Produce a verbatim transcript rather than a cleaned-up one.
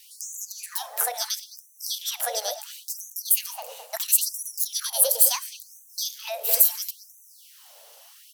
Premier né, premier né. Donc, c'est les Égyptiens, le fils unique.